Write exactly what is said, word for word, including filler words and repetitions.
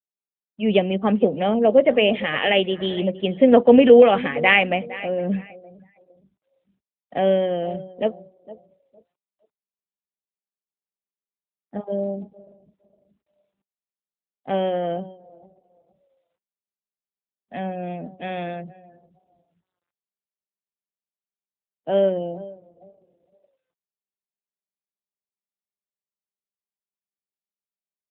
อยู่อย่างมีความสุขเนาะเราก็จะไปหาอะไรดีๆมากินซึ่งเราก็ไม่รู้เราหาได้ไหมเออเออแล้วเออเออเออเออเออ